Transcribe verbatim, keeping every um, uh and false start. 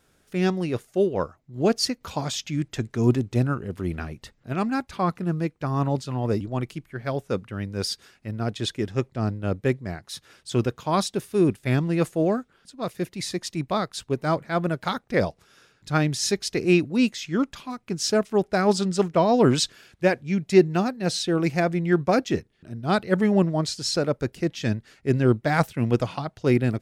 family of four, what's it cost you to go to dinner every night? And I'm not talking to McDonald's and all that. You want to keep your health up during this and not just get hooked on uh, Big Macs. So the cost of food, family of four, it's about fifty, sixty bucks without having a cocktail. Times six to eight weeks, you're talking several thousands of dollars that you did not necessarily have in your budget. And not everyone wants to set up a kitchen in their bathroom with a hot plate and a